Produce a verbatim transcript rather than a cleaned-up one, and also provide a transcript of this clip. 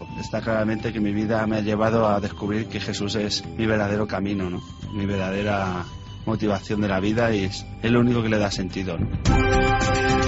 Está claramente que mi vida me ha llevado a descubrir que Jesús es mi verdadero camino, ¿no? Mi verdadera motivación de la vida y es el único que le da sentido, ¿no?